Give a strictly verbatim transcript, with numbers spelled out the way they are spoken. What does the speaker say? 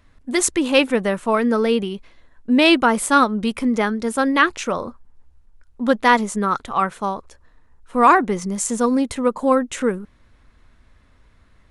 This behavior, therefore, in the lady may by some be condemned as unnatural. But that is not our fault, for our business is only to record truth.